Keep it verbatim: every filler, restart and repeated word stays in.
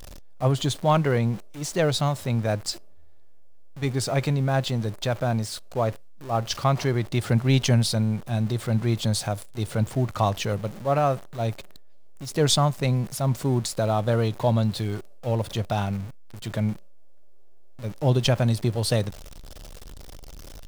I was just wondering, is there something that, because I can imagine that Japan is quite large country with different regions, and, and different regions have different food culture, but what are like, is there something, some foods that are very common to all of Japan that you can, that all the Japanese people say that